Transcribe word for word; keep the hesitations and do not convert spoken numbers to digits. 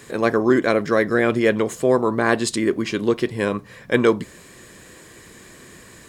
and like a root out of dry ground. He had no form or majesty that we should look at him, and no